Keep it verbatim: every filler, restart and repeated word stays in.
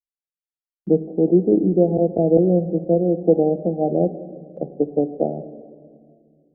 به تولید ایده‌ها برای انتشار اطلاعات غلط اختصاص دارد.